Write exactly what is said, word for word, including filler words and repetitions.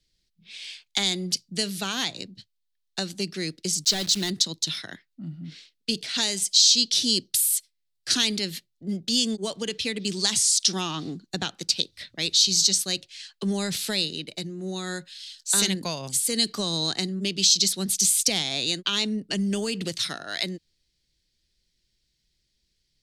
And the vibe of the group is judgmental to her mm-hmm. because she keeps kind of being what would appear to be less strong about the take, right? She's just like more afraid and more um, cynical, cynical, and maybe she just wants to stay. And I'm annoyed with her. And